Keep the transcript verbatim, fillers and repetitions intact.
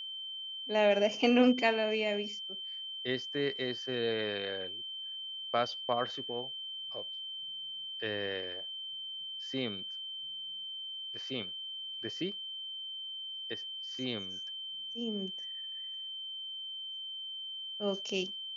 La verdad es que nunca lo había visto. Este es el past participle of eh, seemed. The seemed. The see es seemed. Seemed. Ok.